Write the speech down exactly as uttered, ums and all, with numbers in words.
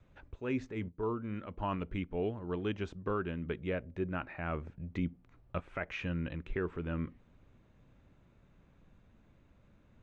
placed a burden upon the people, a religious burden, but yet did not have deep affection and care for them.